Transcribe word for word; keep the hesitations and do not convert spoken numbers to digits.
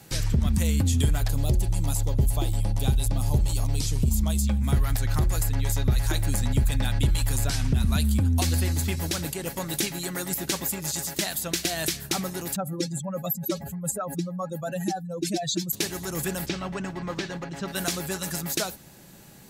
My page, do not come up to me, my squad will fight you. God is my homie, I'll make sure he smites you. My rhymes are complex and yours are like haikus, and you cannot beat me cause I am not like you. All the famous people wanna get up on the T V and release a couple C Ds just to tap some ass. I'm a little tougher, I just wanna bust some something for myself and my mother, but I have no cash. I'ma spit a little venom till I'm winning with my rhythm, but until then I'm a villain cause I'm stuck.